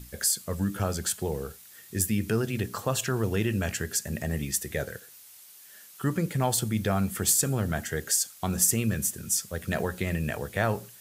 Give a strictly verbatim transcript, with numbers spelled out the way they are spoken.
of Root Cause Explorer is the ability to cluster related metrics and entities together. Grouping can also be done for similar metrics on the same instance, like network in and network out,